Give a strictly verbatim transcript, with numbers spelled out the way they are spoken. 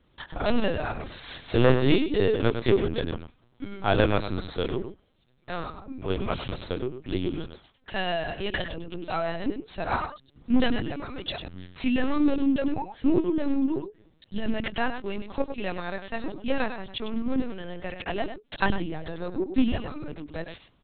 ስለዚህ መፍትሄው ምንድን ነው? አለማስመሰሉ ወይም ማስመሰሉ ልዩነት የቀደሙ ድምፃውያንን ስራ እንደመለማመጃ ሲለማመዱም ደግሞ ሙሉ ለሙሉ ለመቅዳት ወይም ኮፒ ለማድረግ ሳይሆን የራሳቸውን ሆነ ነገር ቀለም ጣል እያደረጉ ቢለማመዱበት